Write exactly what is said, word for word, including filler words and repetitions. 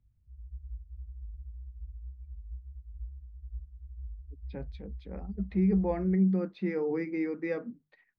अच्छा अच्छा अच्छा, हाँ, ठीक है, बॉन्डिंग तो अच्छी हो ही गई होती है अब।